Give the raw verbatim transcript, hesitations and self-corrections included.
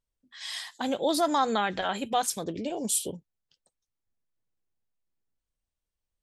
Hani o zamanlar dahi basmadı biliyor musun?